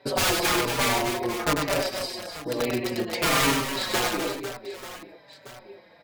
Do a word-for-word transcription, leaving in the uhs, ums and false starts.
is also involved in protests related to the Terry Scotia.